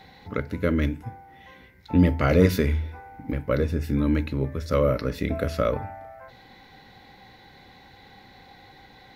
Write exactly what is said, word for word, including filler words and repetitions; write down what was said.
prácticamente. Me parece, me parece, si no me equivoco, estaba recién casado.